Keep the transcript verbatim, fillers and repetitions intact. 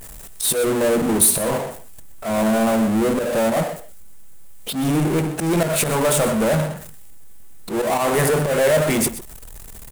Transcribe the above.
चलो मैं पूछता हूँ, ये बताया कि एक तीन अक्षरों का शब्द है, तो आगे से पढ़ेगा पीछे,